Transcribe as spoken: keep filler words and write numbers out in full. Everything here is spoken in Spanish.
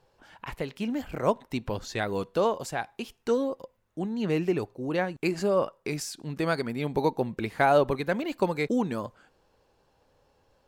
Hasta el Quilmes Rock, tipo, se agotó. O sea, es todo un nivel de locura. Eso es un tema que me tiene un poco complejado, porque también es como que uno